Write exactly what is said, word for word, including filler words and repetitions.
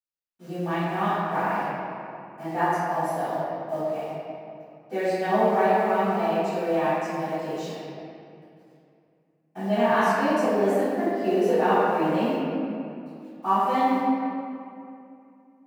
You might not cry, and that's also okay. There's no right or wrong way to react to meditation. I'm going to ask you to listen for cues about breathing. Often